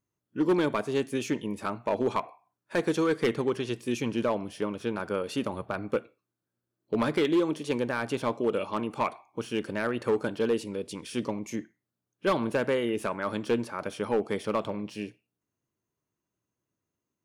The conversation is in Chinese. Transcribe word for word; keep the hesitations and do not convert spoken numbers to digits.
如果没有把这些资讯隐藏保护好，骇客就会可以透过这些资讯知道我们使用的是哪个系统和版本。我们还可以利用之前跟大家介绍过的 Honeypot 或是 Canary Token 这类型的警示工具，让我们在被扫描和侦查的时候可以收到通知。